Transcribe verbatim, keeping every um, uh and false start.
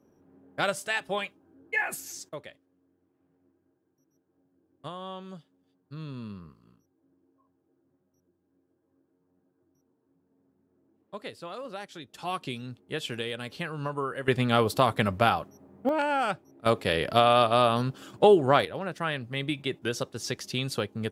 Got a stat point. Yes. Okay. Um. Hmm. Okay, so I was actually talking yesterday, and I can't remember everything I was talking about. Ah. Okay. Uh, um. Oh, right. I want to try and maybe get this up to sixteen so I can get